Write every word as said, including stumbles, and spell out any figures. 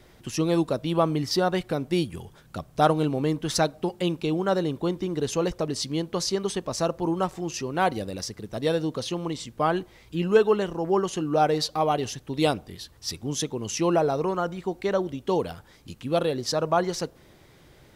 Institución Educativa Mircea de Escantillo captaron el momento exacto en que una delincuente ingresó al establecimiento haciéndose pasar por una funcionaria de la Secretaría de Educación Municipal y luego les robó los celulares a varios estudiantes. Según se conoció, la ladrona dijo que era auditora y que iba a realizar varias actividades